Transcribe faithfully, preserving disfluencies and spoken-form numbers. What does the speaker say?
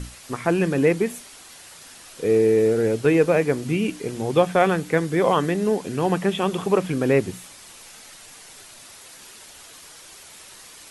محل ملابس آه، رياضية بقى جنبيه. الموضوع فعلا كان بيقع منه ان هو ما كانش عنده خبرة في الملابس.